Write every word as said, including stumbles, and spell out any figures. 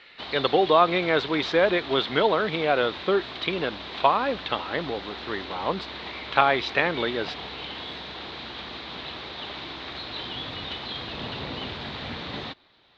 In the bulldogging, as we said, it was Miller. He had a thirteen and five time over three rounds. Ty Stanley is